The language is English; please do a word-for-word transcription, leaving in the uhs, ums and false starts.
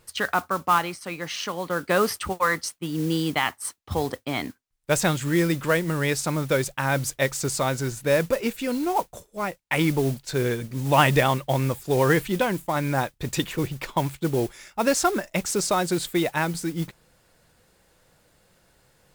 your upper body so your shoulder goes towards the knee that's pulled in. That sounds really great, Maria, some of those abs exercises there. But if you're not quite able to lie down on the floor, if you don't find that particularly comfortable, are there some exercises for your abs that you can